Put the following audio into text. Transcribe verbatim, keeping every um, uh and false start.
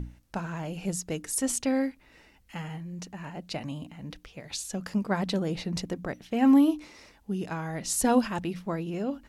by his big sister and uh, Jenny and Pierce. So congratulations to the Britt family. We are so happy for you.